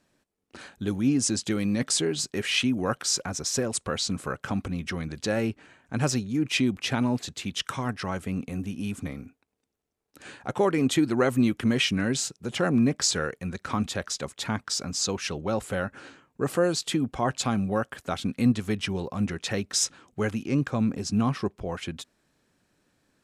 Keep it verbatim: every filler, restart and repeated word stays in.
Louise is doing Nixers if she works as a salesperson for a company during the day and has a YouTube channel to teach car driving in the evening. According to the Revenue Commissioners, the term Nixer in the context of tax and social welfare refers to part-time work that an individual undertakes where the income is not reported